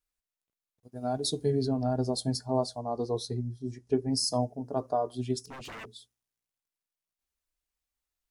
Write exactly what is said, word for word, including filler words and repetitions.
Coordenar e supervisionar as ações relacionadas aos serviços de prevenção contratados de estrangeiros.